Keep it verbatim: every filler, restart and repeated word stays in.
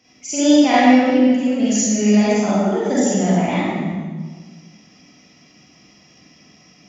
Seeing karaoke with you makes me realize how good the singer I am.